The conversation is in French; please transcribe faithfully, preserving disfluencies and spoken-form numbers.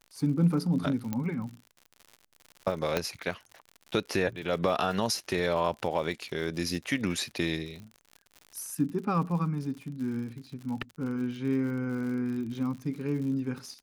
C'est une bonne façon d'entraîner ouais. ton anglais. Hein. Ah bah ouais, c'est clair. Toi, t'es allé là-bas un an, c'était en rapport avec euh, des études ou c'était... C'était par rapport à mes études, euh, effectivement. Euh, j'ai, euh, j'ai intégré une université